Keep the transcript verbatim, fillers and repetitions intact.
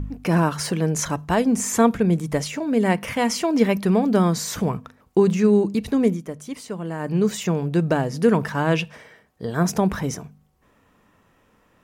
Car cela ne sera pas une simple méditation, mais la création directement d'un soin. Audio hypnoméditatif sur la notion de base de l'ancrage, l'instant présent.